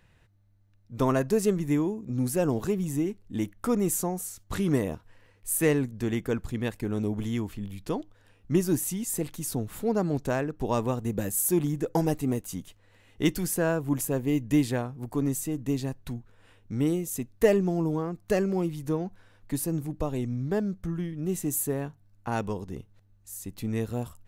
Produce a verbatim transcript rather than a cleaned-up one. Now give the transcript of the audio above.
Dans la deuxième vidéo, nous allons réviser les connaissances primaires, celles de l'école primaire que l'on a oubliées au fil du temps, mais aussi celles qui sont fondamentales pour avoir des bases solides en mathématiques. Et tout ça, vous le savez déjà, vous connaissez déjà tout, mais c'est tellement loin, tellement évident, que ça ne vous paraît même plus nécessaire à aborder. C'est une erreur